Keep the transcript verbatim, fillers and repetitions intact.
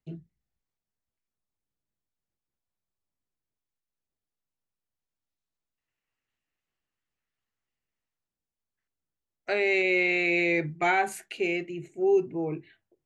Eh, básquet y fútbol.